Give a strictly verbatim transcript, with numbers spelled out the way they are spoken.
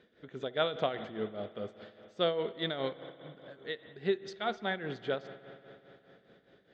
because I got to talk to you about this. So, you know, it, it, Scott Snyder is just